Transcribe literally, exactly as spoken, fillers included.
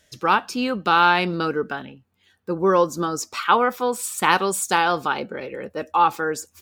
is brought to you by Motor Bunny, the world's most powerful saddle-style vibrator that offers